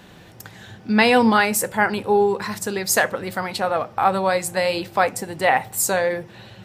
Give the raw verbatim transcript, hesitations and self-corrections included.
Male mice apparently all have to live separately from each other, otherwise they fight to the death. So